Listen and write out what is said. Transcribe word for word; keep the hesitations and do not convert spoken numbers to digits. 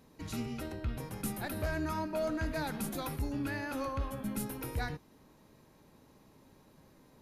Egbe no bo na ga du choku me ho.